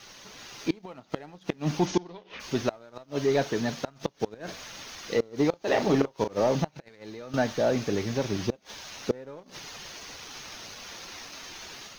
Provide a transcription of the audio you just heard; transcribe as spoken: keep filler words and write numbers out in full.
Y bueno, esperemos que en un futuro, pues la verdad no llegue a tener tanto poder. Eh, digo, estaría muy loco, ¿verdad? Una rebelión acá de inteligencia artificial. Pero